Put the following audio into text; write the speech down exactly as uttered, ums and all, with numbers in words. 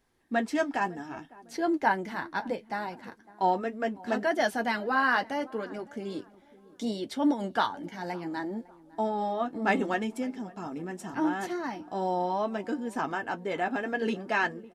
มันเชื่อมกันเหรอคะเชื่อมกันค่ะอัปเดตได้ค่ะอ๋อมันมันมันก็จะแสดงว่าได้ตรวจนิวคลินิกกี่ชั่วโมงก่อนค่ะอะไรอย่างนั้นอ๋อหมายถึงว่าในเจี้ยนคังเป่านี่มันสามารถใช่อ๋อมันก็คือสามารถอัปเดตได้เพราะนั้นมันลิงก์กัน